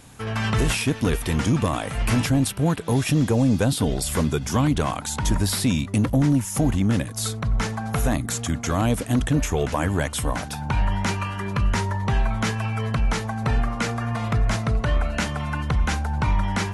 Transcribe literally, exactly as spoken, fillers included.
This shiplift in Dubai can transport ocean-going vessels from the dry docks to the sea in only forty minutes, thanks to drive and control by Rexroth.